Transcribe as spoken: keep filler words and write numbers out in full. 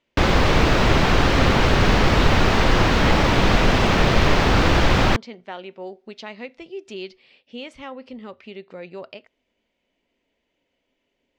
Content valuable, which I hope that you did, here's how we can help you to grow your X.